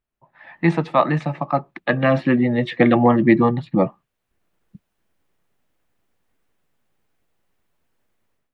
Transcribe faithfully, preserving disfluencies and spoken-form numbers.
ليست ف... ليس فقط الناس الذين يتكلمون بدون خبرة.